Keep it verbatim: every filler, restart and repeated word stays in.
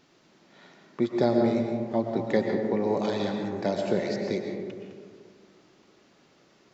Please tell me how to get to Pulau Ayam Industrial Estate.